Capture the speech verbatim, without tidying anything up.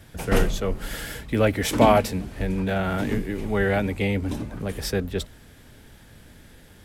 Third, so you like your spot and, and uh, where you're at in the game. And like I said, just